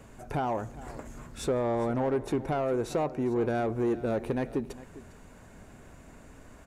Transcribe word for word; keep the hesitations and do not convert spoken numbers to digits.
power. So in order to power this up, you would have it uh, connected to